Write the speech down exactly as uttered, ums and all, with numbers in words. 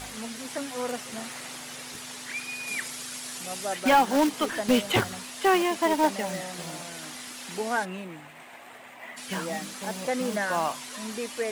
Mag-isang oras na. Mababa. いや、ほんと、めちゃくちゃ癒されますよね。Buhangin. Ayan. At kanina, hindi pwede